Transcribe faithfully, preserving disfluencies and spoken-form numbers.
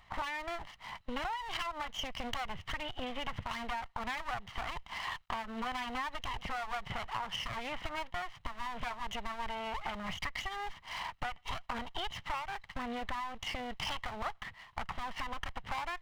requirements. Knowing how much you can get is pretty easy to find out on our website. Um, when I navigate to our website, I'll show you some of this, the rules, eligibility, and restrictions. But on each product, when you go to take a look, a closer look at the product,